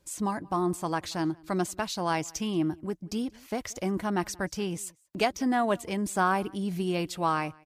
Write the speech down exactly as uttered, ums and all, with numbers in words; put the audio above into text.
Smart bond selection from a specialized team with deep fixed income expertise. Get to know what's inside E V H Y